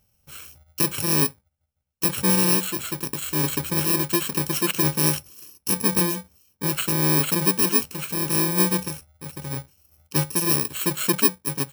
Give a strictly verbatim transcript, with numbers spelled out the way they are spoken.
Après, après c'est une réalité, c'est quelque chose qui me pose accompagné. Donc ça ne veut pas dire que je suis dans une mauvaise place. Donc c'est tout en fait.